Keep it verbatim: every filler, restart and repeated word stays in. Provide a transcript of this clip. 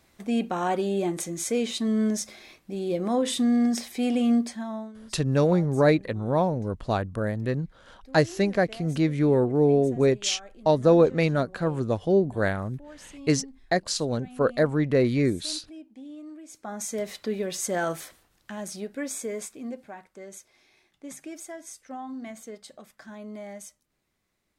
The body and sensations, the emotions, feeling tones. To knowing right and wrong, replied Brandon, I think I can give you a rule which, although it may not cover the whole ground, is excellent for everyday use. Simply being responsive to yourself as you persist in the practice. This gives a strong message of kindness,